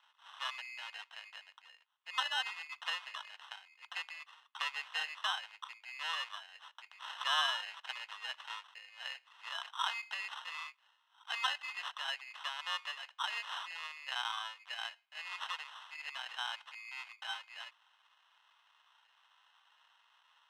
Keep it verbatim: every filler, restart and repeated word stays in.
from another pandemic. It might not even be COVID next time. It could be COVID thirty-five. It could be norovirus. It could be SARS, kind of like a retro thing, right? Yeah, I'm basically, I might be describing Sama, but like I assume now that any sort of freedom I had to move about, like,